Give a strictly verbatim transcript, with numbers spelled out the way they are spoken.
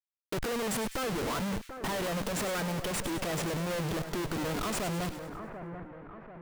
Economisen tajuan häiriö on sellainen keski-ikäisille miehille tyypillinen asenne,